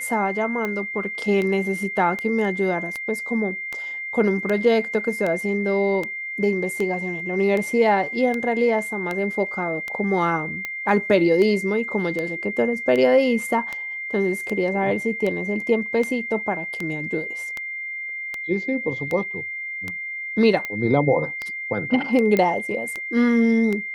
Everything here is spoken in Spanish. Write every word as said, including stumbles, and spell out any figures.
estaba llamando porque necesitaba que me ayudaras pues como con un proyecto que estoy haciendo de investigación en la universidad y en realidad está más enfocado como a, al periodismo y como yo sé que tú eres periodista, entonces quería saber si tienes el tiempecito para que me ayudes. Sí, sí, por supuesto. Mira, Con mil amores. Cuéntame. gracias. Mm,